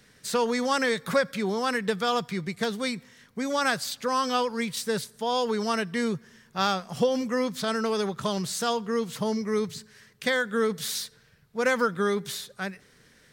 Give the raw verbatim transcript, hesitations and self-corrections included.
So we want to equip you. We want to develop you because we, we want a strong outreach this fall. We want to do uh, home groups. I don't know whether we'll call them cell groups, home groups, care groups, whatever groups. I,